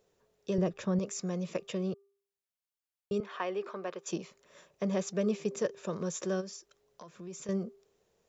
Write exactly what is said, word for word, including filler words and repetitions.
Electronics manufacturing remains highly competitive and has benefited from a surge of recent